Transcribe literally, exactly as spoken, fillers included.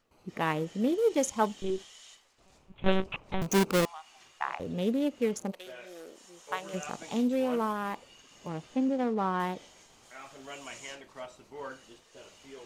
You guys, maybe just help you take a deeper look inside. Maybe if you're somebody who you find yourself angry a lot or offended a lot, I often run my hand across the board just to feel